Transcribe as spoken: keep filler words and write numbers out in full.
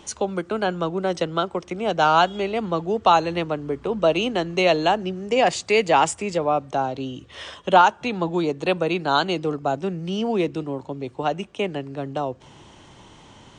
ಇಸ್ಕೊಂಡ್ಬಿಟ್ಟು ನನ್ನ ಮಗುನ ಜನ್ಮ ಕೊಡ್ತೀನಿ. ಅದಾದಮೇಲೆ ಮಗು ಪಾಲನೆ ಬಂದ್ಬಿಟ್ಟು ಬರೀ ನಂದೇ ಅಲ್ಲ, ನಿಮ್ಮದೇ ಅಷ್ಟೇ ಜಾಸ್ತಿ ಜವಾಬ್ದಾರಿ. ರಾತ್ರಿ ಮಗು ಎದ್ರೆ ಬರೀ ನಾನು ಎದ್ದೊಳ್ಬಾರ್ದು, ನೀವು ಎದ್ದು ನೋಡ್ಕೊಬೇಕು. ಅದಕ್ಕೆ ನನ್ನ ಗಂಡ